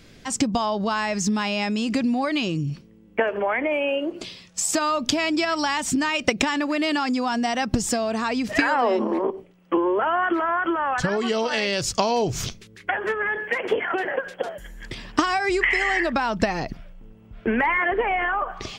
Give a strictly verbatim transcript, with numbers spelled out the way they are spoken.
Basketball Wives Miami, good morning. Good morning. So, Kenya, last night they kind of went in on you on that episode. How you feeling? Oh, Lord, Lord, Lord. Tow your like, ass off. That's ridiculous. How are you feeling about that? Mad as hell.